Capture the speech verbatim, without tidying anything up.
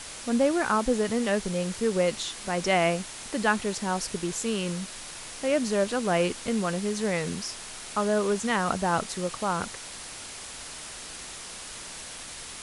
When they were opposite an opening through which, by day, the doctor's house could be seen, they observed a light in one of his rooms, although it was now about two o'clock.